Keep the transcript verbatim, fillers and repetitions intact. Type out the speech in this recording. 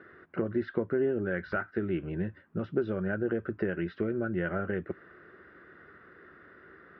Pro discoperir le exacte limine, nos besonia de repeter isto in maniera repetite.